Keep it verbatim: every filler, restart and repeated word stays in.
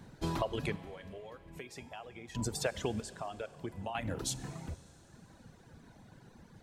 Republican Roy Moore facing allegations of sexual misconduct with minors.